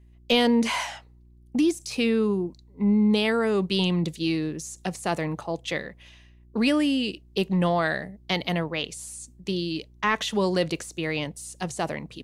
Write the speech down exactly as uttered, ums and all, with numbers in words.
And these two narrow-beamed views of Southern culture really ignore and, and erase the actual lived experience of Southern people.